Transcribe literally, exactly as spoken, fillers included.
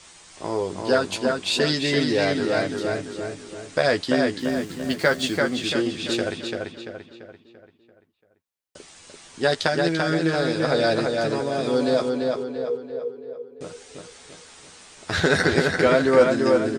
O ya çok şey değil yani belki. Belki, belki, belki birkaç yılın bir şey bir şarkı. Ya kendimi ya öyle hayal, hayal ettim ama öyle öyle öyle galiba galiba